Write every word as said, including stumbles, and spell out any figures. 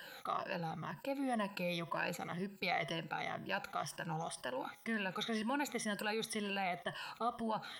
elämää kevyänä keijukaisena, hyppiä eteenpäin ja jatkaa sitä nolostelua. Kyllä, koska siis monesti siinä tulee just silleen, että apua,